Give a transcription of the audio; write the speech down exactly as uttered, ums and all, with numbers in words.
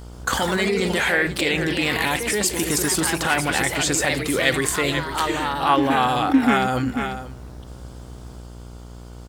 culminated into her getting to be an actress, because this was the time when actresses had to do everything a la um,